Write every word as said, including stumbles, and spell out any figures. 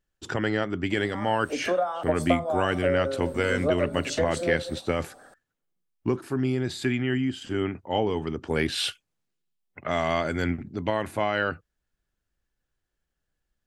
coming out in the beginning of March. So I'm going to be grinding it out till then, doing a bunch of podcasts and stuff. Look for me in a city near you soon, all over the place. Uh, and then the bonfire.